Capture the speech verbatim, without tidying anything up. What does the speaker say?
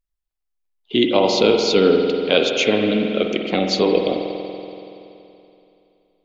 He also served as chairman of the Council of